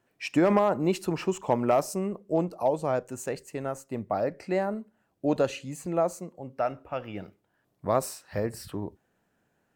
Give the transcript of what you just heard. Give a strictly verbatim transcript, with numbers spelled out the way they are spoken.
Stürmer nicht zum Schuss kommen lassen und außerhalb des sechzehners den Ball klären oder schießen lassen und dann parieren. Was hältst du?